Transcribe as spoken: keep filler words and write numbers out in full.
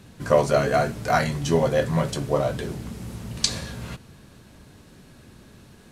because I, I, I enjoy that much of what I do.